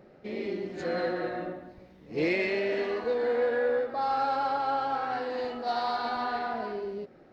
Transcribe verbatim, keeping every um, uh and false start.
Hither by and by.